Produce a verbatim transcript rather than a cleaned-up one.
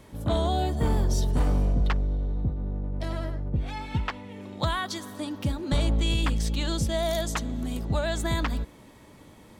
for this fate. Why'd you think I made the excuses to make words land like